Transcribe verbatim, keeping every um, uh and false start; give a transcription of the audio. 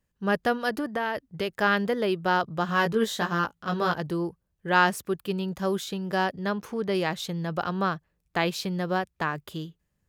ꯃꯇꯝ ꯑꯗꯨꯗ ꯗꯦꯛꯀꯥꯟꯗ ꯂꯩꯕ ꯕꯍꯥꯗꯨꯔ ꯁꯥꯍ ꯑꯃ ꯑꯗꯨ ꯔꯥꯖꯄꯨꯠꯀꯤ ꯅꯤꯡꯊꯧꯁꯤꯡꯒ ꯅꯝꯐꯨꯗ ꯌꯥꯁꯤꯟꯅꯕ ꯑꯃ ꯇꯥꯏꯁꯤꯟꯅꯕ ꯇꯥꯈꯤ꯫